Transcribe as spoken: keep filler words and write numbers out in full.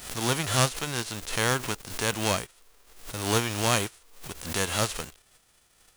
The living husband is interred with the dead wife, and the living wife with the dead husband.